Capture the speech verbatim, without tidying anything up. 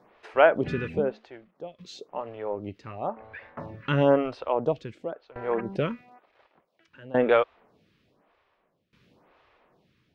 fret, which are the first two dots on your guitar, and or dotted frets on your guitar, and then go